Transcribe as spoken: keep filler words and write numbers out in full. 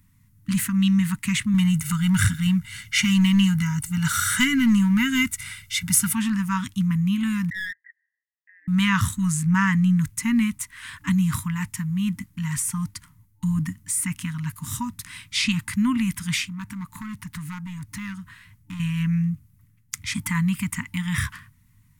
לפעמים מבקש ממני דברים אחרים שאינני יודעת, ולכן אני אומרת שבסופו של דבר אם אני לא יודעת מאה אחוז מה אני נותנת, אני יכולה תמיד לעשות עוד סקר לקוחות שיקנו לי את רשימת המכולת הטובה ביותר, שתעניק את הערך